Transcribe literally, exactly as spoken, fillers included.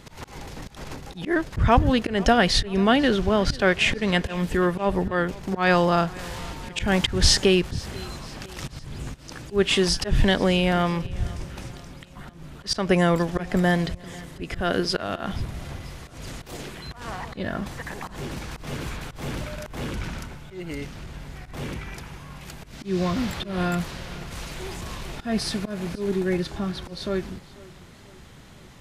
you're probably gonna die, so you might as well start shooting at them with your revolver while uh, you're trying to escape. Which is definitely um, something I would recommend, because, uh, you know. You want uh, high survivability rate as possible, so I,